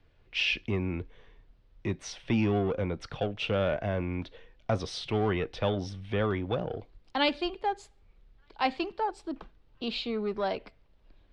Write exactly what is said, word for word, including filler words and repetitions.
in its feel and its culture, and as a story it tells very well. And I think that's I think that's the issue with like